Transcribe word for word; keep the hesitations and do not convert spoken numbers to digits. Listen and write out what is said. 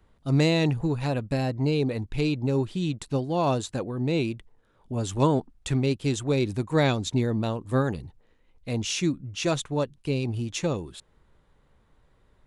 A man who had a bad name and paid no heed to the laws that were made was wont to make his way to the grounds near Mount Vernon and shoot just what game he chose.